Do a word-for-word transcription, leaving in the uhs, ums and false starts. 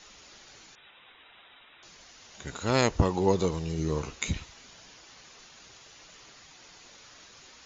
Какая погода в Нью-Йорке?